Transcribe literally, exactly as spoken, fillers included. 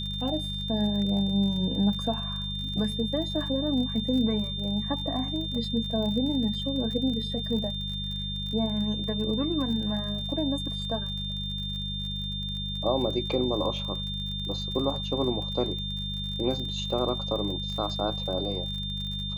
عارف آه، يعني إنك صح، بس ازاي اشرح ده للمحيطين بيا؟ يعني حتى أهلي مش مستوعبين إن الشغل واخدني بالشكل ده. يعني ده بيقولولي ما, ما كل الناس بتشتغل. اه، ما دي الكلمة الأشهر. بس كل واحد شغله مختلف. في ناس بتشتغل أكتر من تسع ساعات فعليا،